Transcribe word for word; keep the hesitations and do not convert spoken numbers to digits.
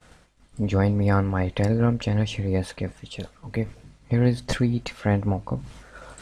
join me on my Telegram channel, Shreya's Cave Feature. Okay, here is three different mockup.